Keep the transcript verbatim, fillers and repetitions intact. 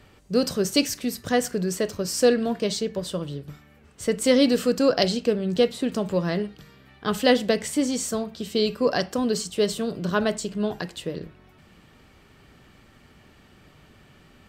D'autres s'excusent presque de s'être seulement cachés pour survivre. Cette série de photos agit comme une capsule temporelle, un flashback saisissant qui fait écho à tant de situations dramatiquement actuelles.